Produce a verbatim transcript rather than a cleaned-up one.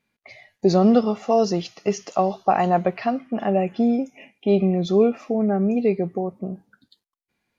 Besondere Vorsicht ist auch bei einer bekannten Allergie gegen Sulfonamide geboten.